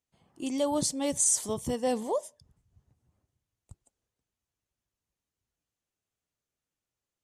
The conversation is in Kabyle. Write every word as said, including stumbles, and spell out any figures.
Yella wasmi ay tsefḍeḍ tadabut?